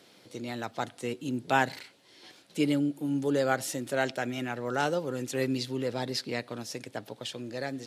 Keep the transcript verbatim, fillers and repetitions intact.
Tenía en la parte impar, tiene un, un bulevar central también arbolado, pero dentro de mis bulevares que ya conocen que tampoco son grandes.